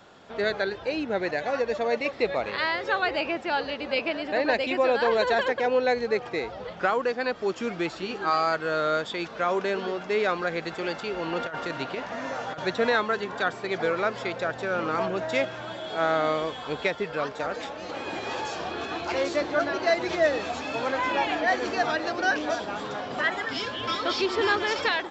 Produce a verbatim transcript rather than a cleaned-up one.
তাহলে এইভাবে দেখাও যাতে সবাই দেখতে পারে। হ্যাঁ সবাই দেখেছে অলরেডি, দেখে নিয়েছে। তাই না? কি বলো তোমরা, চাষটা কেমন লাগছে দেখতে? ক্রাউড এখানে প্রচুর বেশি, আর সেই ক্রাউডের মধ্যেই আমরা হেঁটে চলেছি অন্য চার্চের দিকে। পেছনে আমরা যে চার্চ থেকে বেরোলাম সেই চার্চের নাম হচ্ছে ক্যাথিড্রাল চার্চ। তো কৃষ্ণনগরের চার্চ